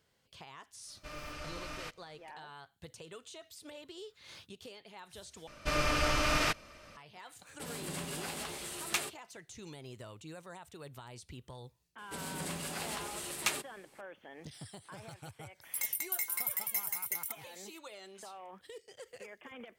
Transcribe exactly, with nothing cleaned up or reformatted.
cats, a little bit like yes. uh, potato chips, maybe. You can't have just one. I have three. How many cats are too many, though? Do you ever have to advise people? Um, well, it depends on the person. I have six. You have, uh, I have up to ten. She wins. So you're kind of